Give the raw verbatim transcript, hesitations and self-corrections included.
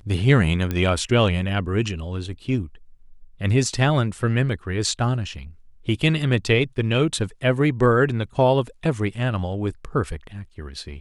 The hearing of the Australian Aboriginal is acute, and his talent for mimicry astonishing. He can imitate the notes of every bird and the call of every animal with perfect accuracy.